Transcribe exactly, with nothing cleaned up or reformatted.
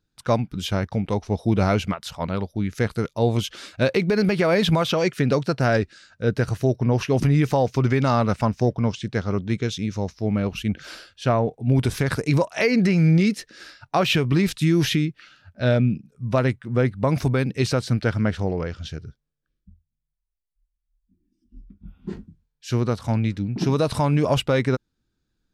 kamp. Dus hij komt ook voor goede huis. Maar het is gewoon een hele goede vechter. Overigens, uh, ik ben het met jou eens, Marcel. Ik vind ook dat hij uh, tegen Volkanovski, of in ieder geval voor de winnaar van Volkanovski tegen Rodriguez, in ieder geval formeel gezien, zou moeten vechten. Ik wil één ding niet. Alsjeblieft, U F C. Um, waar, ik, waar ik bang voor ben, is dat ze hem tegen Max Holloway gaan zetten. Zullen we dat gewoon niet doen? Zullen we dat gewoon nu afspreken?